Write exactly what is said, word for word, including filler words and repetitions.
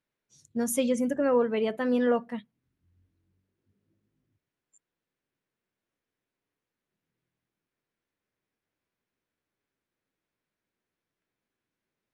No sé, yo siento que me volvería también loca.